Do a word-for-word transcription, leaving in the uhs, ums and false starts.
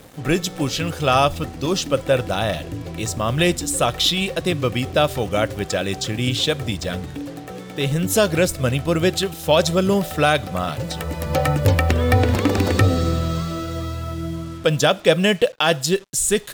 ਬ੍ਰਿਜਭੂਸ਼ਣ ਖਿਲਾਫ ਦੋਸ਼ ਪੱਤਰ ਦਾਇਰ। ਇਸ ਮਾਮਲੇ 'ਚ ਸਾਕਸ਼ੀ ਅਤੇ ਬਬੀਤਾ ਫੋਗਾਟ ਵਿਚਾਲੇ ਛਿੜੀ ਸ਼ਬਦੀ ਜੰਗ ਤੇ ਹਿੰਸਾਗ੍ਰਸਤ ਮਨੀਪੁਰ ਵਿੱਚ ਫੌਜ ਵੱਲੋਂ ਫਲੈਗ ਮਾਰਚ। ਪੰਜਾਬ ਕੈਬਨਿਟ ਅੱਜ ਸਿੱਖ